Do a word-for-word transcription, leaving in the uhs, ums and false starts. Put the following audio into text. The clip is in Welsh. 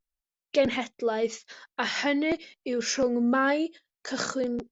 genhedlaeth, a hynny yw rhwng Mai, cychwyn